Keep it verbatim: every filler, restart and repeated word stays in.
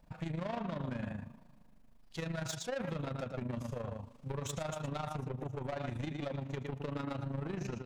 ταπεινώνομαι και να σπέβδω να ταπεινωθώ μπροστά στον άνθρωπο που έχω βάλει δίπλα μου και που τον αναγνωρίζω